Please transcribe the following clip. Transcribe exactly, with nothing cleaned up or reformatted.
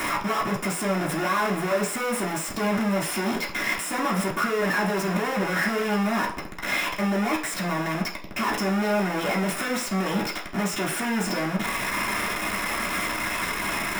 what with the sound of loud voices and stamping of feet, some of the crew and others aboard were hurrying up. And the next moment, Captain Manley and the first mate, Mister Freesden,